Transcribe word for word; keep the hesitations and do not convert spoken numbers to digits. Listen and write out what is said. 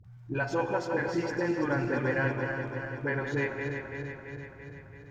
Las hojas persisten durante el verano, pero se